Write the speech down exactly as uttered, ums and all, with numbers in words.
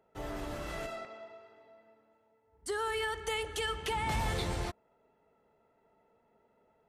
Do you think you can?